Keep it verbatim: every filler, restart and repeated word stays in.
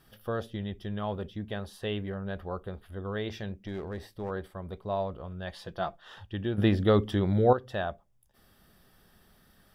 First, you need to know that you can save your network configuration to restore it from the cloud on next setup. To do this, go to More tab,